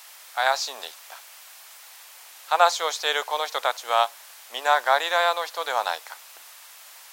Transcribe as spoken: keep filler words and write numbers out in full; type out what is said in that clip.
怪しんでいった。話をしているこの人たちは皆ガリラヤの人ではないか。